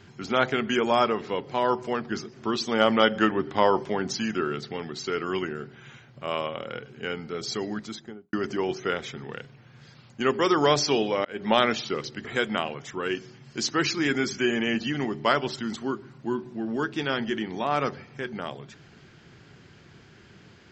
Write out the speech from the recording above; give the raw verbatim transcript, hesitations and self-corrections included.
There's not going to be a lot of uh, PowerPoint because personally I'm not good with PowerPoints either, as one was said earlier. Uh, and uh, so we're just going to do it the old-fashioned way. You know, Brother Russell uh, admonished us because head knowledge, right? Especially in this day and age, even with Bible students, we're we're we're working on getting a lot of head knowledge.